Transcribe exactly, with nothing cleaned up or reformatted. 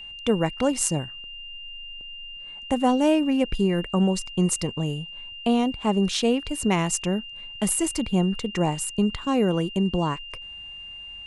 "Directly, sir." The valet reappeared almost instantly, and, having shaved his master, assisted him to dress entirely in black.